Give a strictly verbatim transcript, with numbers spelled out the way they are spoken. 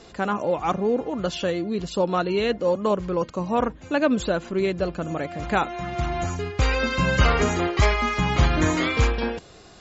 kana oo carruur u dhashay wiil Soomaaliyeed oo dhowr bilood ka hor laga musaafuriyay dalkan Mareykanka.